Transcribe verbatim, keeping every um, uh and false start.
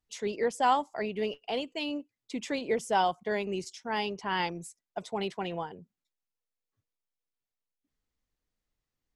treat yourself? Are you doing anything to treat yourself during these trying times of twenty twenty-one?